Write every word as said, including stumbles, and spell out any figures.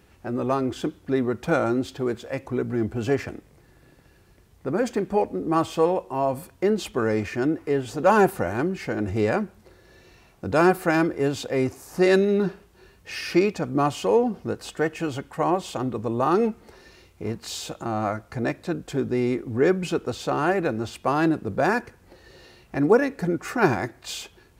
and the lung simply returns to its equilibrium position. The most important muscle of inspiration is the diaphragm, shown here. The diaphragm is a thin sheet of muscle that stretches across under the lung. It's uh, connected to the ribs at the side and the spine at the back. And when it contracts,